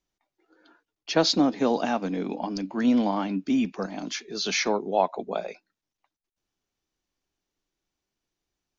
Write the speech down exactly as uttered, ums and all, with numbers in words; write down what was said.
Chestnut Hill Avenue on the Green Line B branch is a short walk away.